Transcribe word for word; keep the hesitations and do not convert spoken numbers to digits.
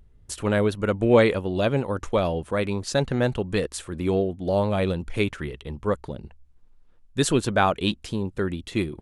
when I was but a boy of eleven or twelve, writing sentimental bits for the old Long Island Patriot in Brooklyn. This was about eighteen thirty-two.